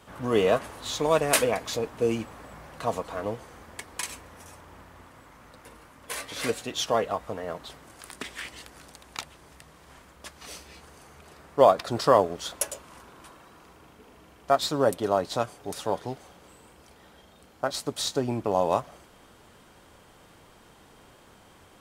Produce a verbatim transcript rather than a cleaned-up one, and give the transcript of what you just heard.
rear, slide out the accent, the cover panel, just lift it straight up and out. Right, controls. That's the regulator or throttle. That's the steam blower.